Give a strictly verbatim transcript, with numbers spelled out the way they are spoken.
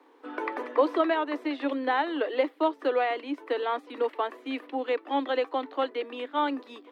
Au sommaire de ce journal, les forces loyalistes lancent une offensive pour reprendre le contrôle de Mirangi.